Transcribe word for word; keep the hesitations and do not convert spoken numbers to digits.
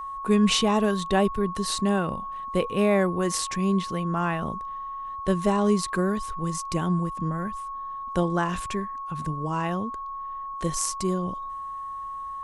Grim shadows diapered the snow, the air was strangely mild. The valley's girth was dumb with mirth, the laughter of the wild, the still